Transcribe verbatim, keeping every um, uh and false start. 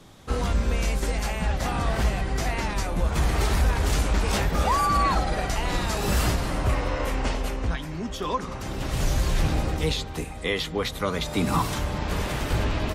Hay mucho oro. Este es vuestro destino.